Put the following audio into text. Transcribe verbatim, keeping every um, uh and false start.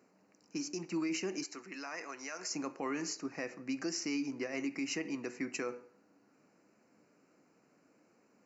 His intuition is to rely on young Singaporeans to have a bigger say in their education in the future.